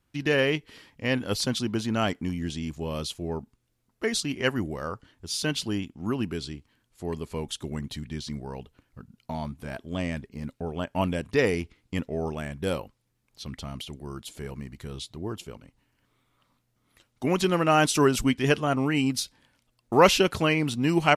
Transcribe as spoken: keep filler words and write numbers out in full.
day and essentially busy night New Year's Eve was for basically everywhere. Essentially really busy for the folks going to Disney World on that land in Orla- on that day in Orlando. Sometimes the words fail me because the words fail me. Going to number nine story this week, the headline reads, Russia claims new